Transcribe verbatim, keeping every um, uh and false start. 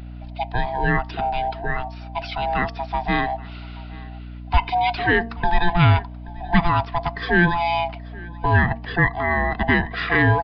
people who are tending towards extreme narcissism. But can you talk a little bit, whether it's with a colleague or a partner, about how